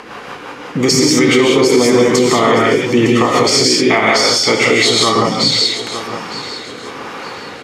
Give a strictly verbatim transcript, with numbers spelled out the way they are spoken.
This vigil is linked by the prophecy as Petra's promise.